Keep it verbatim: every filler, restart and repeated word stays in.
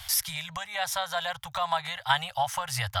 Skill बरी आसा जाल्यार तुका मागीर आनी ऑफर्स येता.